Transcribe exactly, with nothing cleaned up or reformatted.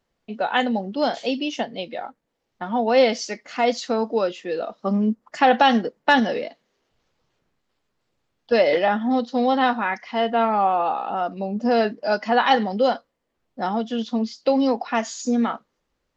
那个埃德蒙顿 A B 省那边儿，然后我也是开车过去的，很开了半个半个月。对，然后从渥太华开到呃蒙特呃开到埃德蒙顿，然后就是从东又跨西嘛。